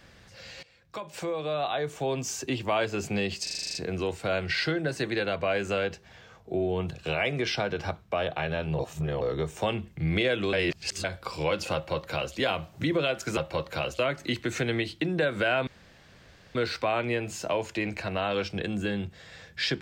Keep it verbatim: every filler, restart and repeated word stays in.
Kopfhörer, iPhones, ich weiß es nicht. Insofern schön, dass ihr wieder dabei seid und reingeschaltet habt bei einer neuen Folge von Mehr Lust, der Kreuzfahrt-Podcast. Ja, wie bereits gesagt, Podcast sagt, ich befinde mich in der Wärme Spaniens auf den Kanarischen Inseln,